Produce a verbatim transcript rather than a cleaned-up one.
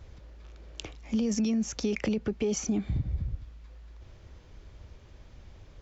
лезгинские клипы песни